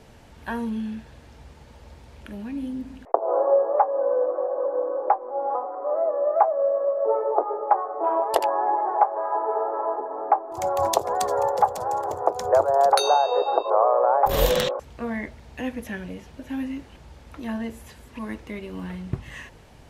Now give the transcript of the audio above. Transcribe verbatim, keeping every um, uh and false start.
Um, good morning. Or whatever time it is. What time is it? Y'all, it's four thirty-one.